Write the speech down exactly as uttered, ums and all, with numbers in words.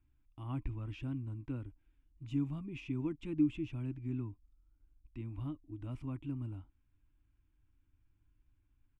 आठ वर्षांनंतर जेव्हा मी शेवटच्या दिवशी शाळेत गेलो तेव्हा उदास वाटलं मला.